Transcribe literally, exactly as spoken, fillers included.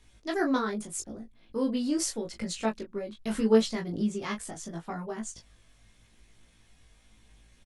Never mind, said Spilett. It will be useful to construct a bridge if we wish to have an easy access to the far west.